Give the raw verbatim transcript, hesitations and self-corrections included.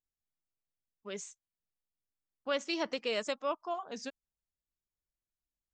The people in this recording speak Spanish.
Pues, pues fíjate que hace poco